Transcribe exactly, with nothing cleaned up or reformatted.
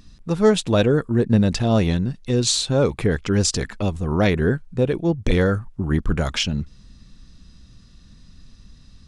The first letter, written in Italian, is so characteristic of the writer that it will bear reproduction.